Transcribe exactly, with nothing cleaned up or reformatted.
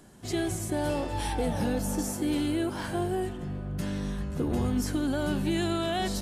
Yourself, it hurts to see you hurt the ones who love you at